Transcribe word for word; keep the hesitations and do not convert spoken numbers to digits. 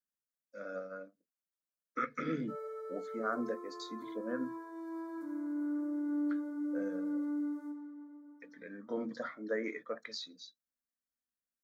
آآ وفي عندك يا سيدي كمان آآ ال الجون بتاعهم ده إيكار كاسياس.